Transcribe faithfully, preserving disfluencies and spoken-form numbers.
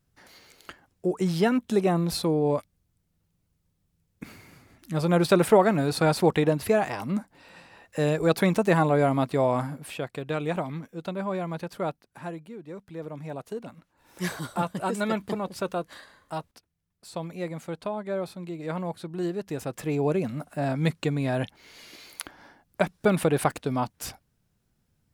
Och egentligen så... Alltså när du ställer frågan nu så har jag svårt att identifiera en. Eh, och jag tror inte att det handlar om att göra med att jag försöker dölja dem. Utan det har att göra med att jag tror att, herregud, jag upplever dem hela tiden. att, att, nej, men på något sätt att, att som egenföretagare och som gig, jag har nog också blivit det så här tre år in. Eh, mycket mer öppen för det faktum att